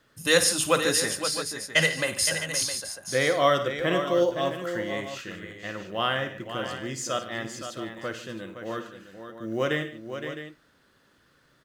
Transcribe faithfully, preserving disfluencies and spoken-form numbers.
This is what this, this is, is, and it makes sense. It makes sense. They are the they pinnacle, are the pinnacle of, creation. of creation. And why? Because why? we sought answers to a question, and orc wouldn't, wouldn't